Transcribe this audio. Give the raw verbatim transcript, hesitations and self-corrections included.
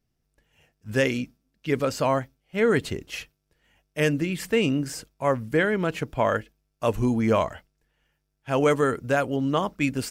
They give us our heritage. And these things are very much a part of who we are. However, that will not be the